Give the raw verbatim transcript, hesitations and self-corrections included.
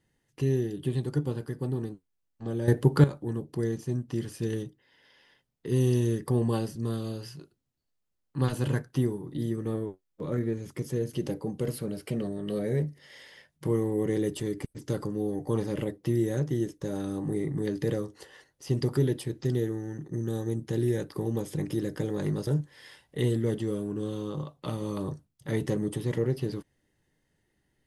Que yo siento que pasa que cuando uno en una mala época, uno puede sentirse eh, como más, más, más reactivo y uno hay veces que se desquita con personas que no, no debe por el hecho de que está como con esa reactividad y está muy, muy alterado. Siento que el hecho de tener un- una mentalidad como más tranquila, calmada y más sana, eh, lo ayuda a uno a, a- a evitar muchos errores y eso.